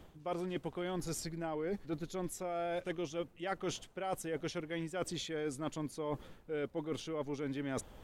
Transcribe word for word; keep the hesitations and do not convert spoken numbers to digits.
bardzo niepokojące sygnały dotyczące tego, że jakość pracy, jakość organizacji się znacząco pogorszyła w Urzędzie Miasta.